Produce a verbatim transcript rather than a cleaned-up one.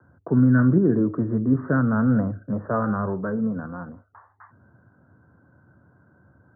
kumi na mbili ukizidisha na nne ni sawa na arobaini na nane.